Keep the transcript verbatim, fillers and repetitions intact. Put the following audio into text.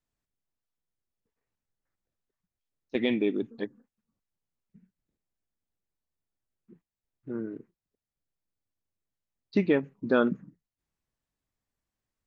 Second day पे थे। हम्म। ठीक है। डन।